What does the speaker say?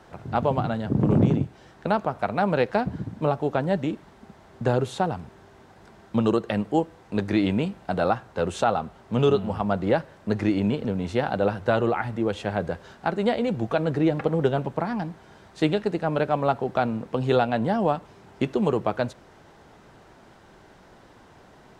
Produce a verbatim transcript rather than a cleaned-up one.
Apa maknanya bunuh diri? Kenapa? Karena mereka melakukannya di Darussalam. Menurut N U, negeri ini adalah Darussalam. Menurut hmm. Muhammadiyah, negeri ini, Indonesia, adalah Darul Ahdi wa Syahadah. Artinya ini bukan negeri yang penuh dengan peperangan. Sehingga ketika mereka melakukan penghilangan nyawa, itu merupakan